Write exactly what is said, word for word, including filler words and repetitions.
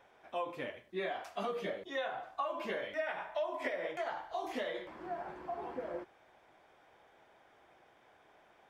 Okay. Yeah, okay. Yeah, okay. Yeah, okay. Yeah, okay. Yeah, okay.